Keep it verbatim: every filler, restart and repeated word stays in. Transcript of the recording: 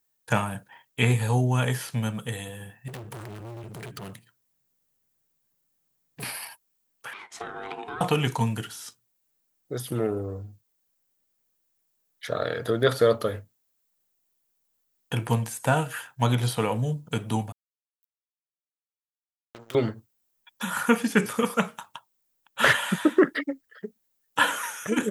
تمام. إيه هو اسم م آآ بريطانيا؟ هتقول لي كونجرس. اسمه مش عارف، طب اديني اختيارات طيب. البوندستاغ، مجلس العموم، الدوما. دوما. مش الدوما.